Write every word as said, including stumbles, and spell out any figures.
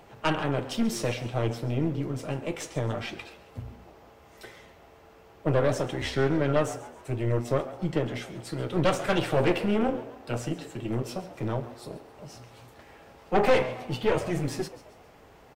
an einer Teams-Session teilzunehmen, die uns ein Externer schickt. Und da wäre es natürlich schön, wenn das für die Nutzer identisch funktioniert. Und das kann ich vorwegnehmen. Das sieht für die Nutzer genau so aus. Okay, ich gehe aus diesem Cisco